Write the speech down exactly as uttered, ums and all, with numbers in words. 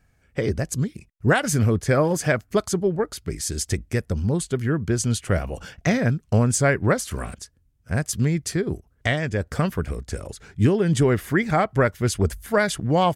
Hey, that's me. Radisson Hotels have flexible workspaces to get the most of your business travel and on-site restaurants. That's me, too. And at Comfort Hotels, you'll enjoy free hot breakfast with fresh waffles